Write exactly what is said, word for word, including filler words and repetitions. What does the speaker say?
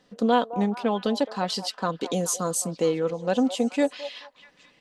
Buna mümkün olduğunca karşı çıkan bir insansın diye yorumlarım. Çünkü